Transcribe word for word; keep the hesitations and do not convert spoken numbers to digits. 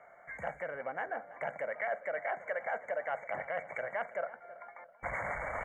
Cáscara de banana, cáscara, cáscara, cáscara, cáscara, cáscara, cáscara, cáscara.